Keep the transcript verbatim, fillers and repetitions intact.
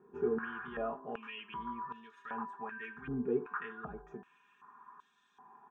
social media, or maybe even your friends when they win big, they like to